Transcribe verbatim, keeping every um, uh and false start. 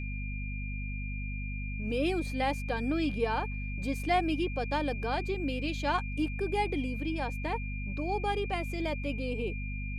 में उसलै सटन्न होई गेआ जिसलै मिगी पता लग्गा जे मेरे शा इक गै डलीवरी आस्तै दो बारी पैसे लैते गे हे!